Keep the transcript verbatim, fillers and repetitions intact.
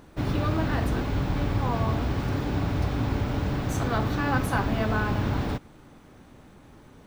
คิดว่ามันอาจจะไม่พอสำหรับค่ารักษาพยาบาลนะคะ